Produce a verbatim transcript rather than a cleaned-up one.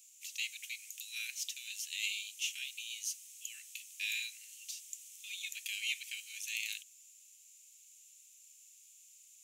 Stay between Blast, who is a Chinese orc, and oh, Yumiko, Yumiko, who is a uh,